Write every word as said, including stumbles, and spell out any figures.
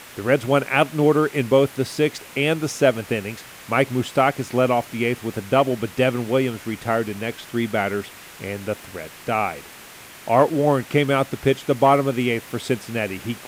The Reds won out in order in both the sixth and the seventh innings. Mike Moustakas led off the eighth with a double, but Devin Williams retired the next three batters, and the threat died. Art Warren came out to pitch the bottom of the eighth for Cincinnati. He